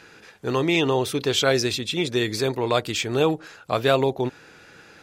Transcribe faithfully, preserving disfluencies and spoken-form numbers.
În o mie nouă sute șaizeci și cinci, de exemplu, la Chișinău avea loc un